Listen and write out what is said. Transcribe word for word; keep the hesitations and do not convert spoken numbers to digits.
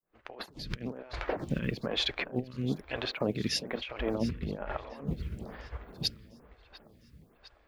Forcing spin left. Uh, he's managed to kill one and just trying to get his second shot in on the uh, other one. Just